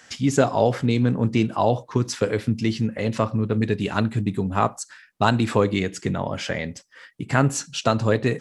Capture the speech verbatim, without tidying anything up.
Teaser aufnehmen und den auch kurz veröffentlichen, einfach nur damit ihr die Ankündigung habt, wann die Folge jetzt genau erscheint. Ich kann es Stand heute